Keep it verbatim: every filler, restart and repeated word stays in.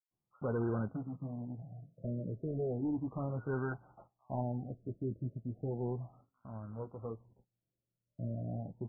whether we want a T C P client or server or U D P client or server. Um, let's just do a T C P server on localhost. Uh,